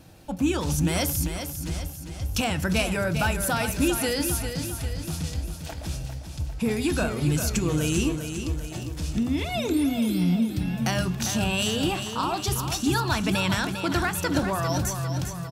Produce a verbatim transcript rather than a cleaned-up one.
Peels, miss. Can't forget your bite-sized pieces. Here you go, Miss Julie. Mmm. Okay, I'll just peel my banana with the rest of the world.